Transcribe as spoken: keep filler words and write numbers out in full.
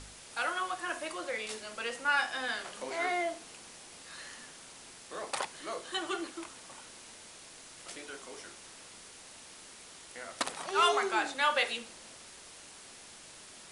I don't know what kind of pickles they're using, but it's not, um... kosher? Girl, look. I don't know. I think they're kosher. Yeah. Oh my gosh, no, baby.